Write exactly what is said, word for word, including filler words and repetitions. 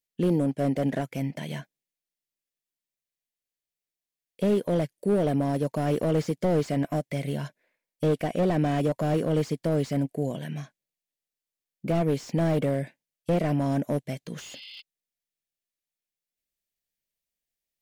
linnunpöntön rakentaja. Ei ole kuolemaa, joka ei olisi toisen ateria, eikä elämää, joka ei olisi toisen kuolema. Gary Snyder, Erämaan opetus.